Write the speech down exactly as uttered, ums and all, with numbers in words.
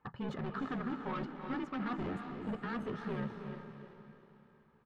page and I click on report, notice what happens. It adds it here.